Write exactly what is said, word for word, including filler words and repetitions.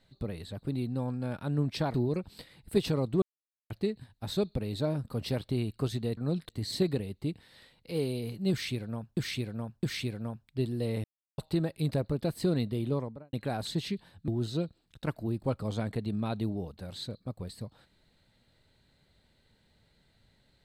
sorpresa, quindi non annunciare tour, fecero due concerti a sorpresa, concerti cosiddetti segreti, e ne uscirono, uscirono, uscirono delle ottime interpretazioni dei loro brani classici, blues, tra cui qualcosa anche di Muddy Waters, ma questo